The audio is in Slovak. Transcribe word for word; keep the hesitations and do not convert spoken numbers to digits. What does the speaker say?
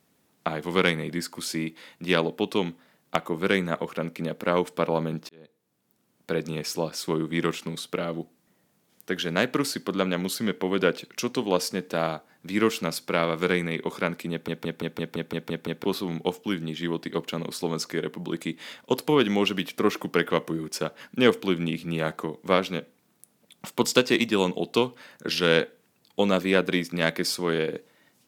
aj vo verejnej diskusii dialo potom, ako verejná ochrankyňa práv v parlamente predniesla svoju výročnú správu. Takže najprv si podľa mňa musíme povedať, čo to vlastne tá výročná správa verejnej ochrankyne spôsobom ovplyvní životy občanov Slovenskej republiky. Odpoveď môže byť trošku prekvapujúca. Neovplyvní ich nejako. Vážne. V podstate ide len o to, že ona vyjadrí nejaké svoje